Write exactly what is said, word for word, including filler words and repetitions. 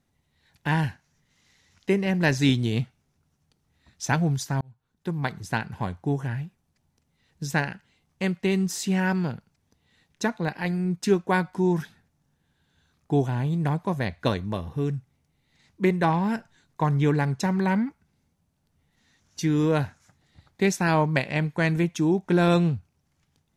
À, tên em là gì nhỉ? Sáng hôm sau, tôi mạnh dạn hỏi cô gái. Dạ, em tên Siam ạ. Chắc là anh chưa qua Kur. Cô gái nói có vẻ cởi mở hơn. Bên đó còn nhiều làng Chăm lắm. Chưa. Thế sao mẹ em quen với chú Klung?